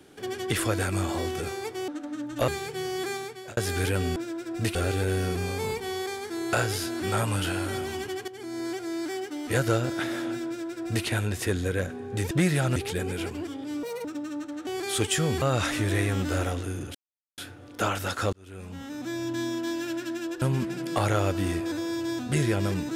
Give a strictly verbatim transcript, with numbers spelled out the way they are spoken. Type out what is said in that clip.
ifademi aldı. Az birim diklerim, az namarım. Ya da dikenli tellere bir yana diklenirim. Suçum, ah yüreğim daralır, darda kalırım. Arabi, bir yanım